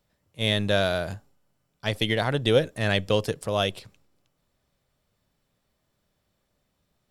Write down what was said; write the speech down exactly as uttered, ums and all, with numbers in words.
And uh, I figured out how to do it, and I built it for like